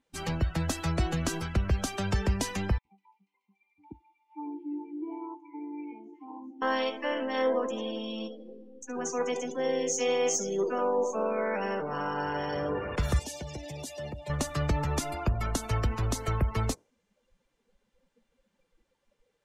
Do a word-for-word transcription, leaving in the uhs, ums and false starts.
Like the melody, through unforbidden places we'll go for a while.